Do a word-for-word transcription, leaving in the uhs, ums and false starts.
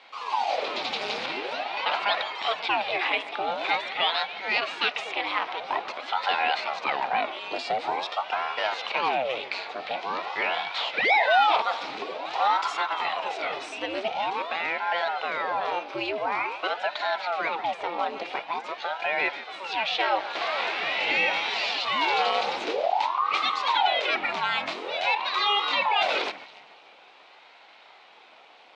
Your high school girls gonna, real fuck's gonna happen. The safer spot is cake for people. Yes. This is the movie Who You Are? It's a one different message. It's your show. Everyone.